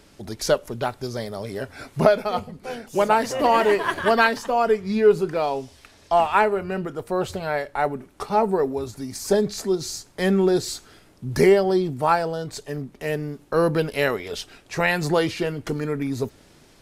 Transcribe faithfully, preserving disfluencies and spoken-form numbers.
except for Doctor Zano here. But um, when I started, when I started years ago, uh, I remember the first thing I, I would cover was the senseless, endless, daily violence in, in urban areas. Translation, communities of